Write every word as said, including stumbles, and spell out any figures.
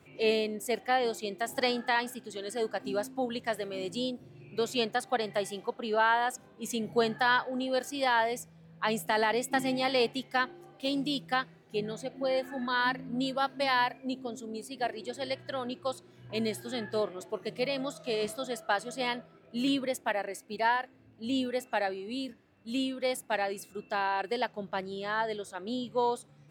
en cerca de doscientas treinta instituciones educativas públicas de Medellín, doscientas cuarenta y cinco privadas y cincuenta universidades, a instalar esta señalética que indica que no se puede fumar, ni vapear, ni consumir cigarrillos electrónicos en estos entornos, porque queremos que estos espacios sean libres para respirar, libres para vivir, libres para disfrutar de la compañía de los amigos,